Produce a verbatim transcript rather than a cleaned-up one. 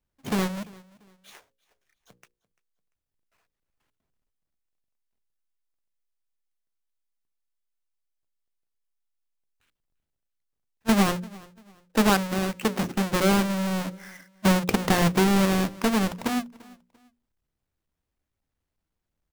طبعًا، طبعًا كبدة اسكندراني أو كبدة عادية، طبعًا كل